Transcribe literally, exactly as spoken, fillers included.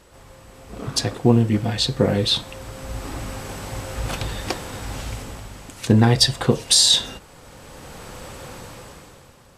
I'll take one of you by surprise. The Knight of Cups.